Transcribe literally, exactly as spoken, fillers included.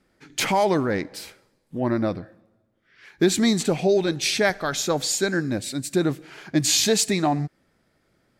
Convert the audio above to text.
tolerate one another. This means to hold in check our self-centeredness instead of insisting on